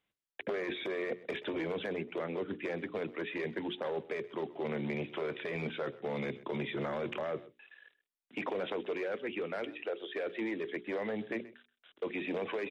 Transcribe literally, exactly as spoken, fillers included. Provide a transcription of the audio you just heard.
pues eh, estuvimos en Ituango efectivamente con el presidente Gustavo Petro, con el ministro de Defensa, con el comisionado de paz y con las autoridades regionales y la sociedad civil. Efectivamente, lo que hicimos fue